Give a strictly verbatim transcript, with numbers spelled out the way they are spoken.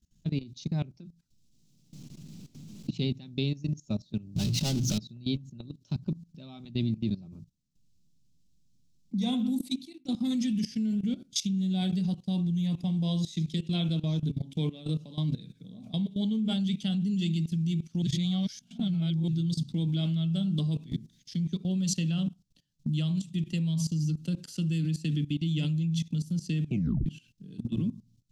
Hani çıkartıp şeyden benzin istasyonundan, şarj istasyonundan yenisini alıp takıp devam edebildiğim zaman. Ya bu fikir daha önce düşünüldü. Çinlilerde hatta bunu yapan bazı şirketler de vardı. Motorlarda falan da yapıyorlar. Ama onun bence kendince getirdiği problem, bulduğumuz problemlerden daha büyük. Çünkü o mesela yanlış bir temassızlıkta kısa devre sebebiyle yangın çıkmasına sebep bir durum.